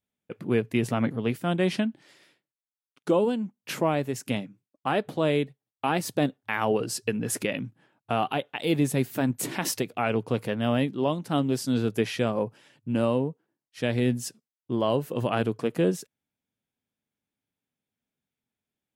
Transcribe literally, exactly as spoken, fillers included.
with the Islamic Relief Foundation. Go and try this game. I played, I spent hours in this game. Uh, I, it is a fantastic idle clicker. Now, long-time listeners of this show know Shahid's love of idle clickers.